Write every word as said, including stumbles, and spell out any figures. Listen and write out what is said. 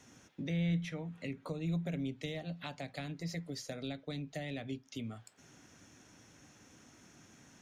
De hecho, el código permite al atacante secuestrar la cuenta de la víctima.